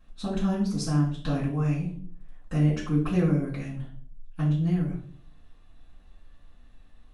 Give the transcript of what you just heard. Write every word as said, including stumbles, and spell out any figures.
Sometimes the sound died away, then it grew clearer again, and nearer.